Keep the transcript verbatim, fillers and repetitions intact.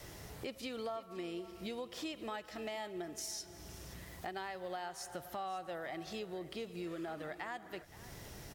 If you love me, you will keep my commandments. And I will ask the Father, and he will give you another advocate